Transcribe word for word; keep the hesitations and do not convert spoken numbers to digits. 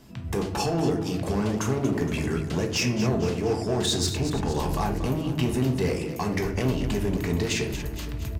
The Polar Equine Training Computer lets you know what your horse is capable of on any given day, under any given condition.